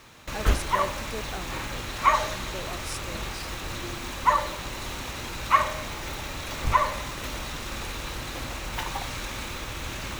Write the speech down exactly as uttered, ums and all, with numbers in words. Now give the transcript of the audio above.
I was scared to get out of it and go upstairs.